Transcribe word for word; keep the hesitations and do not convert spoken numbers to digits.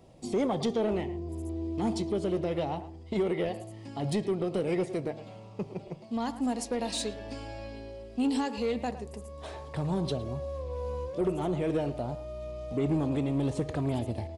Same ಅಜ್ಜಿ ಥರನೇ. ನಾನು ಚಿಕ್ಕ ವಯಸ್ಸಲ್ಲಿದ್ದಾಗ ಇವ್ರಿಗೆ ಅಜ್ಜಿ ತುಂಡು ಅಂತ ರೇಗಿಸ್ತಿದ್ದೆ. ಮಾತು ಮರೆಸ್ಬೇಡ ಶ್ರೀ, ನೀನು ಹಾಗೆ ಹೇಳ್ಬಾರ್ದಿತ್ತು. ಕಮಾನ್ ಜಾನು, ನೋಡು, ನಾನು ಹೇಳಿದೆ ಅಂತ ಬೇಬಿ ಮಮ್ಗೆ ನಿನ್ನ ಮೇಲೆ ಸಿಟ್ಟು ಕಮ್ಮಿ ಆಗಿದೆ.